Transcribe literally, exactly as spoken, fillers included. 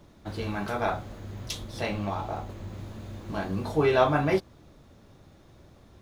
จริงมันก็แบบเซ็งว่ะแบบเหมือนคุยแล้วมันไม่